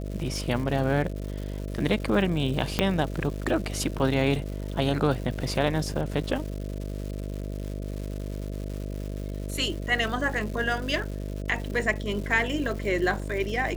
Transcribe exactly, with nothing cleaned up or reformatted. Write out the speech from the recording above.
diciembre, a ver, tendría que ver mi agenda, pero creo que sí podría ir. ¿Hay algo especial en esa fecha? Sí, tenemos acá en Colombia, aquí, pues aquí en Cali, lo que es la feria